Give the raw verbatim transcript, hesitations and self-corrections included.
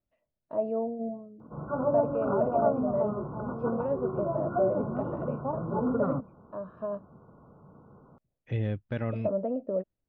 Hay un parque, el Parque Nacional Chimborazo, que es para poder escalar esta montaña. Ajá, Eh, pero esta n- montaña estuvo.